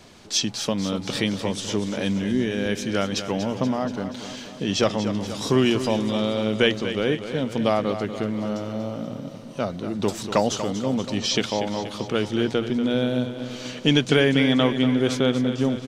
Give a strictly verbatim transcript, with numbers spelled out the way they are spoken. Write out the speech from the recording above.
ziet van het begin van het seizoen en nu heeft hij daar een sprongen gemaakt. En je zag hem groeien van uh, week tot week. En vandaar dat ik hem uh, ja, door kans gunde, omdat hij zich gewoon ook geprofeleerd heeft in, uh, in de training en ook in de wedstrijden met Jong.